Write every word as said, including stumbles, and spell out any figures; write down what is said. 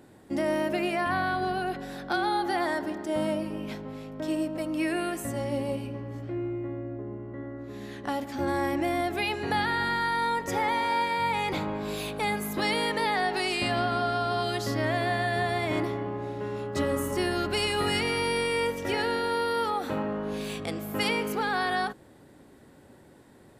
And every hour of every day, keeping you safe. I'd climb every mountain and swim every ocean just to be with you and fix what I